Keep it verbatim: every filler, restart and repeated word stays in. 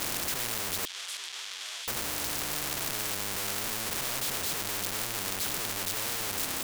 process of these measurements could resolve